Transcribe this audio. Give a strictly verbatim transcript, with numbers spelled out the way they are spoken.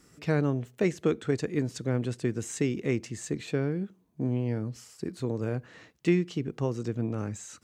You can on Facebook, Twitter, Instagram, just do the C eighty-six show. Yes, it's all there. Do keep it positive and nice.